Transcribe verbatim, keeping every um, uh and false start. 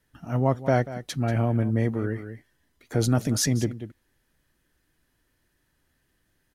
I walked back to my home in Maybury, because nothing seemed to be